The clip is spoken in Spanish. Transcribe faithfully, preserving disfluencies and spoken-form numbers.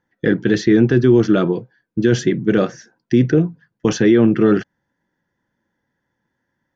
El presidente yugoslavo Josip Broz Tito poseía un rol